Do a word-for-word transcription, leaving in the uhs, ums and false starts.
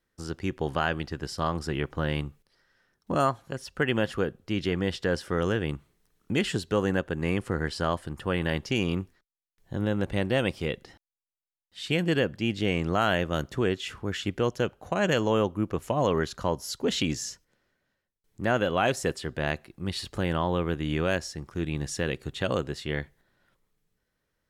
of people vibing to the songs that you're playing. Well, that's pretty much what D J Mish does for a living. Mish was building up a name for herself in twenty nineteen, and then the pandemic hit. She ended up DJing live on Twitch, where she built up quite a loyal group of followers called Squishies. Now that live sets are back, Mish is playing all over the U S, including a set at Coachella this year.